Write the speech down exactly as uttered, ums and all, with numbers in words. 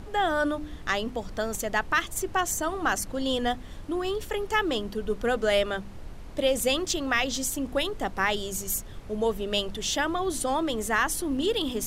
dando a importância da participação masculina no enfrentamento do problema. Presente em mais de cinquenta países, o movimento chama os homens a assumirem responsabilidade